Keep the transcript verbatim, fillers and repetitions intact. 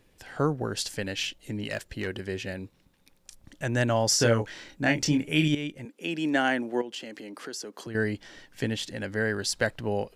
her worst finish in the F P O division. And then also nineteen eighty-eight and eighty-nine world champion Chris O'Cleary finished in a very respectable